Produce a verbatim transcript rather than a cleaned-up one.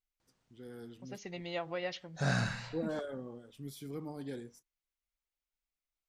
Je, je Bon, me ça, c'est suis... les meilleurs voyages comme ça. Ouais, ouais, ouais, je me suis vraiment régalé.